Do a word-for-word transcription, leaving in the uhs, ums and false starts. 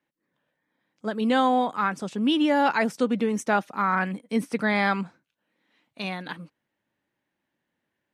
Let me know on social media. I'll still be doing stuff on Instagram, and I'm